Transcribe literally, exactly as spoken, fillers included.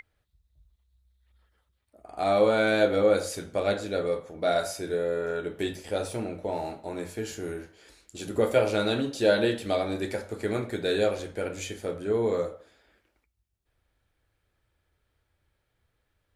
Ah ouais, bah ouais, c'est le paradis là-bas. Pour... Bah, c'est le, le pays de création, donc quoi, en, en effet, je, j'ai de quoi faire. J'ai un ami qui est allé, qui m'a ramené des cartes Pokémon que d'ailleurs j'ai perdu chez Fabio. euh,